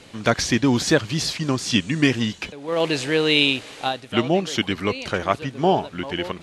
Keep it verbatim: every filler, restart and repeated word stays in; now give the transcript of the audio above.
d'accéder aux services financiers numériques. Le monde se développe très rapidement. Le téléphone